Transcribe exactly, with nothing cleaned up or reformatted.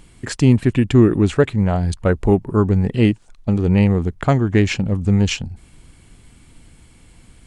sixteen fifty-two it was recognized by Pope Urban the eighth under the name of the Congregation of the Mission.